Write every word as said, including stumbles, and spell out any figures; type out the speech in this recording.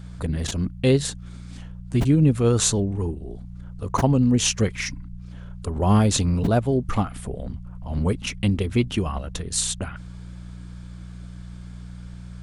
organism is the universal rule, the common restriction, the rising level platform on which individualities stand.